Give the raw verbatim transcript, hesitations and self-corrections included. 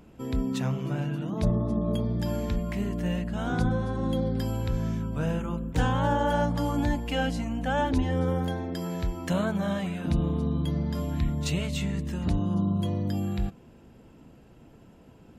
정말로 그대가 외롭다고 느껴진다면 떠나요 제주도.